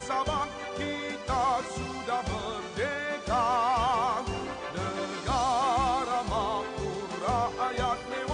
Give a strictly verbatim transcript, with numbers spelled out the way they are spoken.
Sabang kita sudah merdeka, negara makmur rakyat mewah.